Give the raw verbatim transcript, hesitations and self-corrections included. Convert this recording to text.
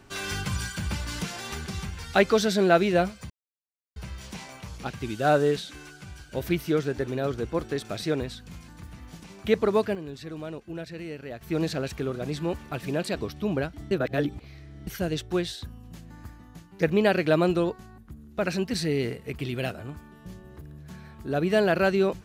Hay cosas en la vida, actividades, oficios, determinados deportes, pasiones, que provocan en el ser humano una serie de reacciones a las que el organismo al final se acostumbra, quizá después termina reclamando para sentirse equilibrada, ¿no? La vida en la radio